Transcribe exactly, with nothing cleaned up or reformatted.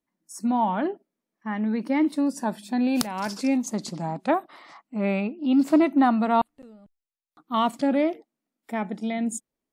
small, and we can choose sufficiently large and such that uh, a infinite number of terms after a capital N